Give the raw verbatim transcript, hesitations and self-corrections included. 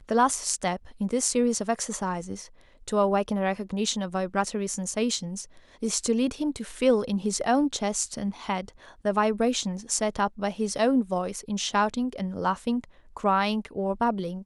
The last step in this series of exercises to awaken a recognition of vibratory sensations is to lead him to feel in his own chest and head the vibrations set up by his own voice in shouting and laughing, crying or babbling.